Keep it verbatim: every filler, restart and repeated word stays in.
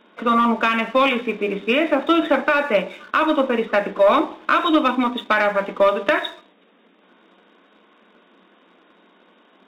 και το να μου κάνετε όλες οι υπηρεσίες. Αυτό εξαρτάται από το περιστατικό, από το βαθμό της παραβατικότητας